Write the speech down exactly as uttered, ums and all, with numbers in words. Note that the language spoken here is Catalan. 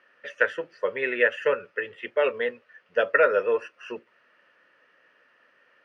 Aquesta subfamília són principalment depredadors subterranis.